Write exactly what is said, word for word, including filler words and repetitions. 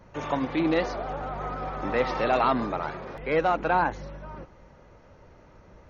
sus confines desde la Alhambra. Queda atrás